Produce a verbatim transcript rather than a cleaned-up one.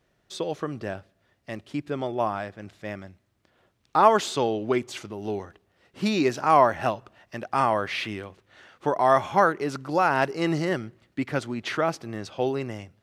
soul from death and keep them alive in famine. Our soul waits for the Lord. He is our help and our shield. For our heart is glad in him because we trust in his holy name.